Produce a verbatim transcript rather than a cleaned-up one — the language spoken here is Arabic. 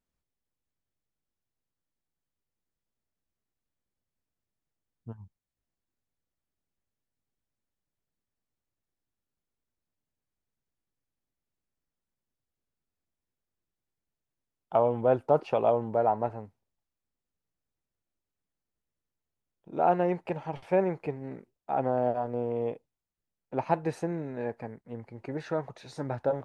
مم. اول موبايل تاتش ولا اول موبايل عامه؟ لا انا يمكن حرفيا يمكن انا يعني لحد سن كان يمكن كبير شويه ما كنتش اصلا بهتم